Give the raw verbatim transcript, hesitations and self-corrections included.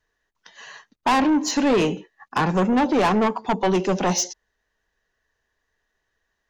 Barn tri ar ddiwrnod i annog pobl i gyfrestru